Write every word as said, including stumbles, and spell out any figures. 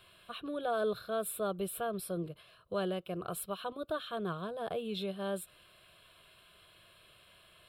محمولة الخاصة بسامسونج، ولكن أصبح متاحا على أي جهاز